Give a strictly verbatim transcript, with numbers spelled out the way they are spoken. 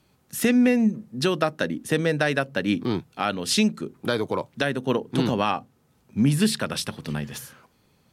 洗面所だったり洗面台だったり、うん、あのシンク台所台所とかは水しか出したことないです、